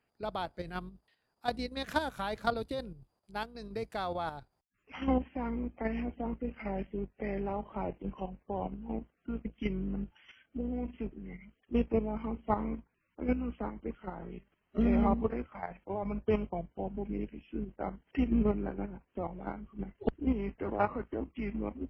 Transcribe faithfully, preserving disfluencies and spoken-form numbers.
ระบาดไปนำอดีตแม่ค้าขายคอลลาเจนนางหนึ่งได้กล่าวว่าเขาสั่งไปเขาสั่งไปขายซื้อแต่เราขายเป็นของปลอมเขาซื้อไปกินมันไม่รู้สึกไงมีแต่ว่าเขาสั่งแล้วเขาสั่งไปขายแต่เขาไม่ได้ขายเพราะว่ามันเป็นของปลอมบ่มีไปซื้อตามที่เงินแล้วนะสองล้านนะนี่แต่ว่าเขาเจ้ากินว่า